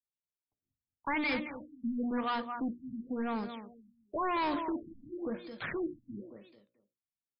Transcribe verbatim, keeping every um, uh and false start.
Annette, murmura toute insolente. Oh, c'est triste.